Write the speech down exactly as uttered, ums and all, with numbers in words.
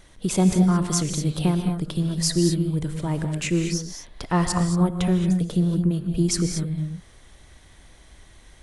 He sent an officer to the camp of the king of Sweden with a flag of truce to ask on what terms the king would make peace with him.